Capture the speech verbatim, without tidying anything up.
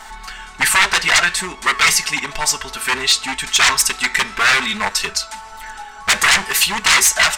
We found that the other two were basically impossible to finish due to jumps that you can barely not hit. And then, a few days after